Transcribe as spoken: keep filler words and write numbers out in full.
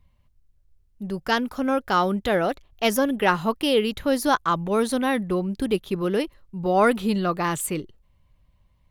দোকানখনৰ কাউণ্টাৰত এজন গ্ৰাহকে এৰি থৈ যোৱা আৱৰ্জনাৰ দ'মটো দেখিবলৈ বৰ ঘিণ লগা আছিল।